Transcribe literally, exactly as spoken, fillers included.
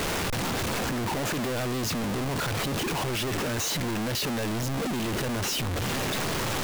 Le confédéralisme démocratique rejette ainsi le nationalisme et l'État-nation.